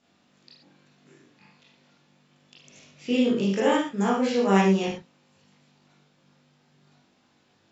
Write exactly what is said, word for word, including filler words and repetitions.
фильм игра на выживание